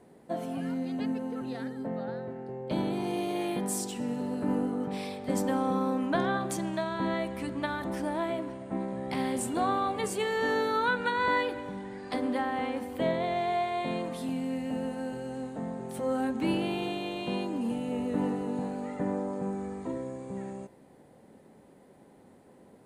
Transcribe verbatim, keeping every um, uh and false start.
It's true, there's no mountain I could not climb as long as you are mine, and I thank you for being you.